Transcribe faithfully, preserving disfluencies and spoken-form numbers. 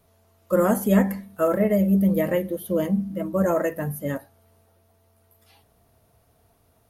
Kroaziak aurrera egiten jarraitu zuen denbora horretan zehar.